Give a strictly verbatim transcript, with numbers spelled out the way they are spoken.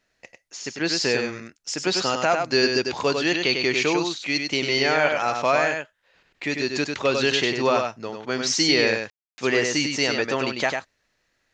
C'est plus, euh, c'est plus rentable de, de produire quelque chose que tu es meilleur à faire que de tout produire chez toi. Donc, même si euh, tu vas laisser, tu sais, admettons, les cartes